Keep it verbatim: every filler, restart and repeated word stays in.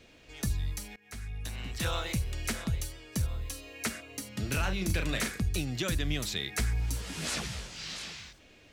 Enjoy. Radio Internet. Enjoy the music.